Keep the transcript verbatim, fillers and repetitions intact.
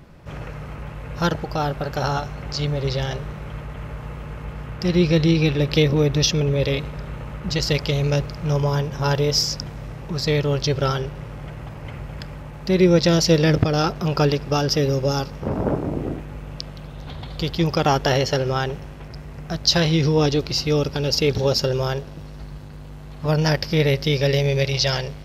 हर पुकार पर कहा जी मेरी जान। तेरी गली के लगे हुए दुश्मन मेरे, जैसे कि अहमद, नोमान, हारिस, उज़ैर और जिब्रान। तेरी वजह से लड़ पड़ा अंकल इकबाल से दो बार कि क्यों कराता है सलमान। अच्छा ही हुआ जो किसी और का नसीब हुआ सलमान, वरना अटकी रहती गले में मेरी जान।